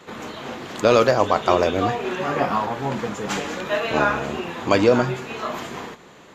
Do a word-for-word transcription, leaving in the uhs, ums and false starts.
แล้วเราได้เอาบัตรเอาอะไรไหมไหมไม่ได้เอาครับเพราะมันเป็นเศษเหล็กมาเยอะไหม